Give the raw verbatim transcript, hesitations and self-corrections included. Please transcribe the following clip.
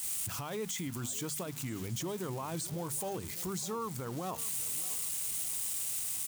High achievers just like you enjoy their lives more fully, preserve their wealth.